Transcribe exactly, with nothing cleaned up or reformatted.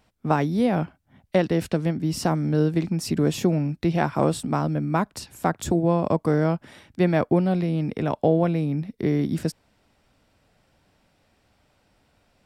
varierer alt efter, hvem vi er sammen med, hvilken situation. Det her har også meget med magtfaktorer at gøre. Hvem er underlegen eller overlegen øh, i forståelse.